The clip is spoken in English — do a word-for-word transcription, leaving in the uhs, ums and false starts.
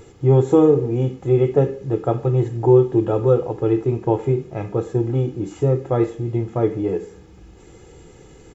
he also reiterated the company's goal to double operating profit and possibly its share price within five years